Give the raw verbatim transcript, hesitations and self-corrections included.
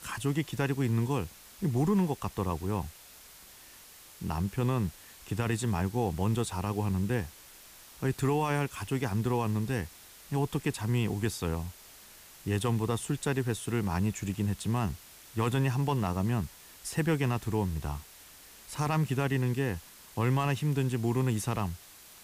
가족이 기다리고 있는 걸 모르는 것 같더라고요. 남편은 기다리지 말고 먼저 자라고 하는데 들어와야 할 가족이 안 들어왔는데 어떻게 잠이 오겠어요. 예전보다 술자리 횟수를 많이 줄이긴 했지만 여전히 한번 나가면 새벽에나 들어옵니다. 사람 기다리는 게 얼마나 힘든지 모르는 이 사람,